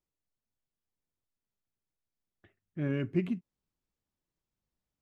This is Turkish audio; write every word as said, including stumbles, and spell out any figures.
Ee, peki